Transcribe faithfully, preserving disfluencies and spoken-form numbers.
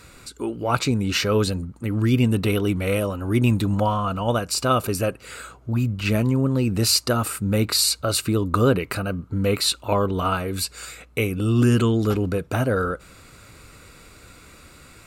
watching these shows and reading the Daily Mail and reading DeuxMoi and all that stuff is that we genuinely, this stuff makes us feel good. It kind of makes our lives a little, little bit better.